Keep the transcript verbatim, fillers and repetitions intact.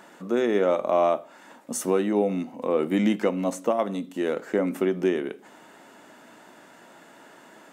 Идея о своем великом наставнике Хэмфри Дэви.